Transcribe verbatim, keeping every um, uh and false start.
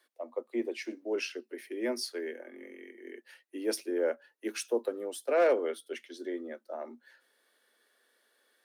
там какие-то чуть большие преференции, и, и если их что-то не устраивает с точки зрения там